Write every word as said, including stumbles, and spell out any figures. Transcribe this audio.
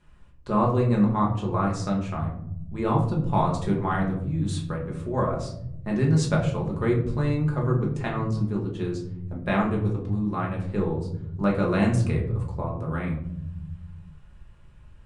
Dawdling in the hot July sunshine, we often pause to admire the views spread before us, and in especial the great plain covered with towns and villages and bounded with a blue line of hills, like a landscape of Claude Lorraine.